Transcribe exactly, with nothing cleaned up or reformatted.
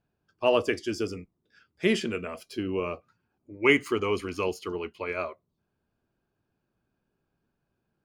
Politics just isn't patient enough to uh, wait for those results to really play out.